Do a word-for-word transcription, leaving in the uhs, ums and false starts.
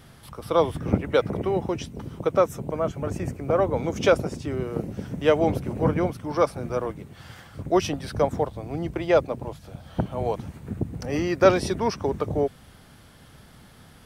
Сразу скажу, ребята, кто хочет кататься по нашим российским дорогам, ну, в частности, я в Омске, в городе Омске ужасные дороги. Очень дискомфортно, ну, неприятно просто. Вот. И даже сидушка вот такого